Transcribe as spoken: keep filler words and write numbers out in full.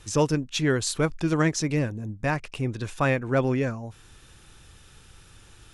Exultant cheers swept through the ranks again, and back came the defiant rebel yell.